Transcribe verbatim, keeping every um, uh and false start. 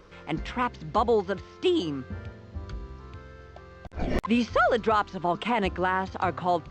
and traps bubbles of steam. These solid drops of volcanic glass are called